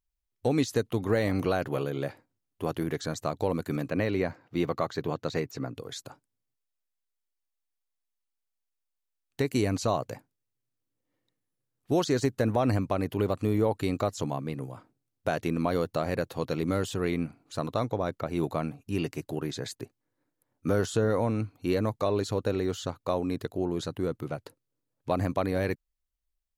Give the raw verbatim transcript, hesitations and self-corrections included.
Omistettu Graham Gladwellille tuhatyhdeksänsataakolmekymmentäneljä - kaksituhattaseitsemäntoista. Tekijän saate. Vuosia sitten vanhempani tulivat New Yorkiin katsomaan minua. Päätin majoittaa heidät hotelli Merceriin, sanotaanko vaikka hiukan ilkikurisesti. Mercer on hieno, kallis hotelli, jossa kauniit ja kuuluisat yöpyvät. Vanhempani ja eri